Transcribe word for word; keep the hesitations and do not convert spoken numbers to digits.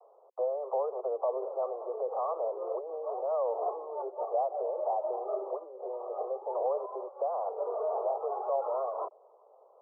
Very important for the public to come and give their comment. We need to know who this is actually impacting, we being the commission or the city staff. And that's what you call Brian.